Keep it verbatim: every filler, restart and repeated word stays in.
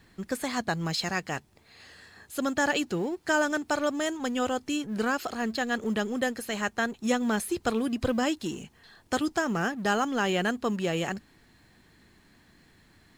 kesehatan masyarakat. Sementara itu, kalangan parlemen menyoroti draft rancangan undang-undang kesehatan yang masih perlu diperbaiki, terutama dalam layanan pembiayaan